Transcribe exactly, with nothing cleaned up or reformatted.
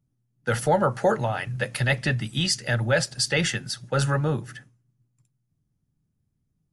The former port line that connected the east and west stations was removed.